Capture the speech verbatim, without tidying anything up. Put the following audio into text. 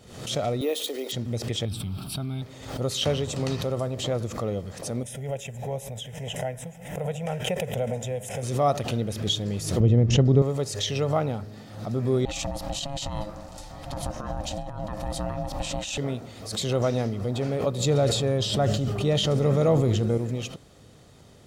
ale jeszcze większym bezpieczeństwem. Chcemy rozszerzyć monitorowanie przejazdów kolejowych. Chcemy wsłuchiwać się w głos naszych mieszkańców. Prowadzimy ankietę, która będzie wskazywała takie niebezpieczne miejsca. Będziemy przebudowywać skrzyżowania, aby były jeszcze bezpieczniejsze. Bezpieczniejszymi skrzyżowaniami. Będziemy oddzielać szlaki piesze od rowerowych, żeby również